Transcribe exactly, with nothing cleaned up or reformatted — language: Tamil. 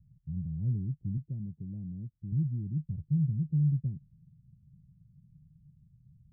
அந்த ஆளு குளிக்காம கொள்ளாம ஸ்டேஜ் ஏறி பர்ஃபார்ம் பண்ண கிளம்பிட்டான்.